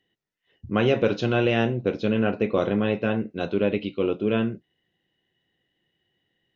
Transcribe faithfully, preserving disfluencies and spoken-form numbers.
Maila pertsonalean, pertsonen arteko harremanetan, naturarekiko loturan...